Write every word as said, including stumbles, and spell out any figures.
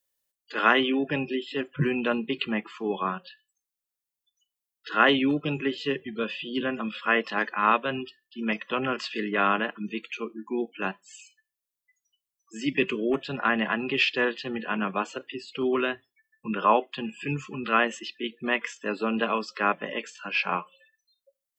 Drei Jugendliche plündern Big Mac-Vorrat. Drei Jugendliche überfielen am Freitagabend die McDonalds-Filiale am Victor-Hugo-Platz. Sie bedrohten eine Angestellte mit einer Wasserpistole und raubten fünfunddreißig Big Macs der Sonderausgabe Extrascharf.